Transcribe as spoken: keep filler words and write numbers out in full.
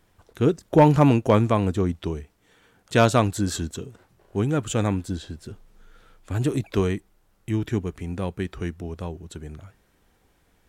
可是光他们官方的就一堆，加上支持者，我应该不算他们支持者，反正就一堆 YouTube 频道被推播到我这边来。